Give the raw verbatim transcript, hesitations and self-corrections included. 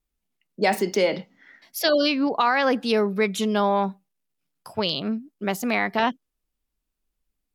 Yes, it did. So you are like the original queen, Miss America.